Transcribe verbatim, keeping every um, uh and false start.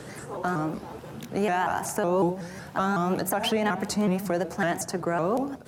Um, yeah, so um, it's actually an opportunity for the plants to grow.